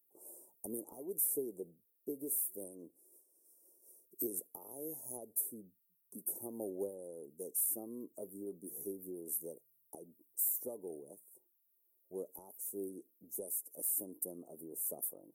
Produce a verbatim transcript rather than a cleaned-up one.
I mean, I would say the biggest thing is I had to become aware that some of your behaviors that I struggle with were actually just a symptom of your suffering.